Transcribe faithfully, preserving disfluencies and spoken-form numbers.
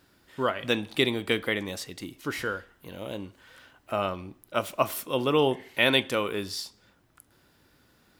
right, than getting a good grade in the S A T. For sure. You know, and um, a, a, a little anecdote is